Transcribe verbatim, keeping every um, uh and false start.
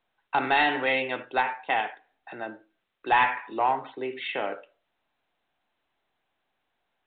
A man wearing a black cap and a black long sleeve shirt